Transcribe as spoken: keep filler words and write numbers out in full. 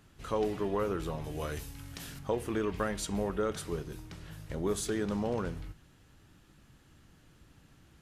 Colder weather's on the way. Hopefully it'll bring some more ducks with it. And we'll see you in the morning.